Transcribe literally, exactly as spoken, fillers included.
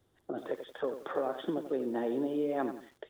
and it takes till approximately nine a m to